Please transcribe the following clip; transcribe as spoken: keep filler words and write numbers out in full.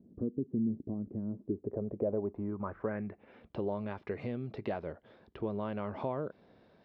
purpose in this podcast is to come together with you, my friend, to long after Him together, to align our heart